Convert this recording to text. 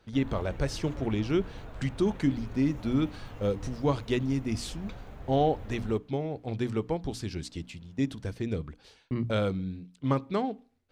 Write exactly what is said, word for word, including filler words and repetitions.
lié par la passion pour les jeux, plutôt que l'idée de euh, pouvoir gagner des sous en développement, en développant pour ces jeux, ce qui est une idée tout à fait noble. Mmh. Euh, maintenant,